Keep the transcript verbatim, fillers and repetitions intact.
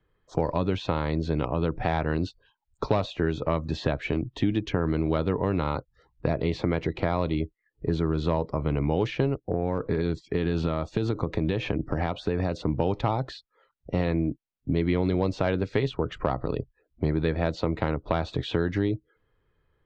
for other signs and other patterns, clusters of deception, to determine whether or not that asymmetricality is a result of an emotion or if it is a physical condition. Perhaps they've had some Botox and maybe only one side of the face works properly. Maybe they've had some kind of plastic surgery